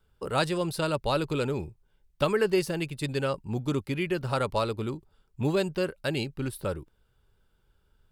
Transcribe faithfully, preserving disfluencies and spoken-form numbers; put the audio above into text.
రాజవంశాల పాలకులను తమిళ దేశానికి చెందిన ముగ్గురు కిరీటధార పాలకులు, మూవెంతర్ అని పిలుస్తారు.